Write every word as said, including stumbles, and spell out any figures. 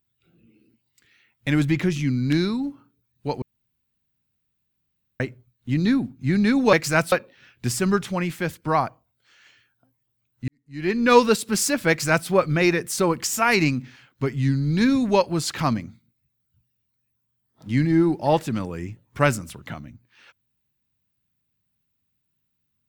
And it was because you knew what was right. You knew. You knew what, because that's what December twenty-fifth brought. You, you didn't know the specifics. That's what made it so exciting, but you knew what was coming. You knew ultimately presents were coming.